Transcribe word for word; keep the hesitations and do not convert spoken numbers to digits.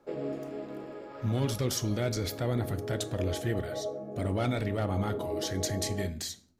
Molts dels soldats estaven afectats per les febres, però van arribar a Bamako sense incidents.